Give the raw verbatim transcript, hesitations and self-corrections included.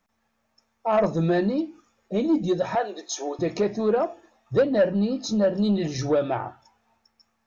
Aṛeḍmani, ayen i d-yeḍḥan d ttbut akka tura, d anerni i ttnernin leǧwamaɛ.